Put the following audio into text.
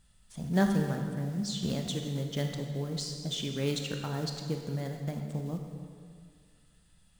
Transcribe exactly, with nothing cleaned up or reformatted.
"Think nothing, my friends," she answered in a gentle voice, as she raised her eyes to give the man a thankful look.